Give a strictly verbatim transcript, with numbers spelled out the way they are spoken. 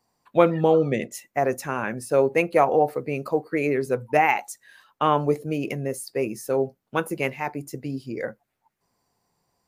one moment at a time. So thank y'all all for being co-creators of that um, with me in this space. So once again, happy to be here.